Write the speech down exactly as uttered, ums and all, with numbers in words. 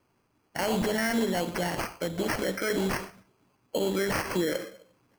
I generally like that, but this record is oversteered.